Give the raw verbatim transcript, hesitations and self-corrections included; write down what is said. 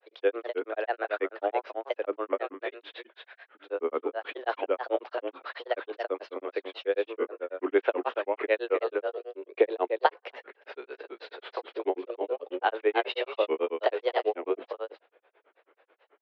Quel impact